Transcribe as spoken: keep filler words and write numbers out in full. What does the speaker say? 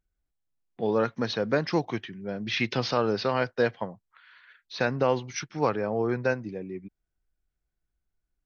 olarak mesela ben çok kötüyüm. Ben bir şey tasarlasam hayatta yapamam. Sende az buçuk bu var yani, o yönden de ilerleyebilir.